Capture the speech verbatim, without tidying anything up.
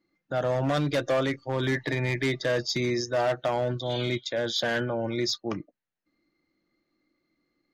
The Roman Catholic Holy Trinity Church is the town's only church and only school.